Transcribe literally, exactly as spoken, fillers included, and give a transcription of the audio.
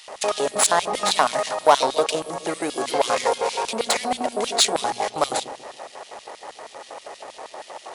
Find the charm while looking through the wire and determine which one most